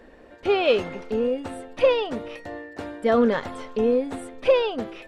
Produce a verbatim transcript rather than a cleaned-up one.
Pig is pink. Donut is pink.